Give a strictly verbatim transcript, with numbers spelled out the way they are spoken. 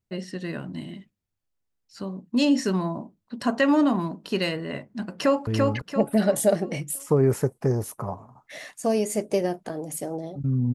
するよね。そう。ニースも、建物も綺麗で、なんか教、そうい教、う、教、そうそうです。そういう設定ですか。そういう設定だったんですよね。うん。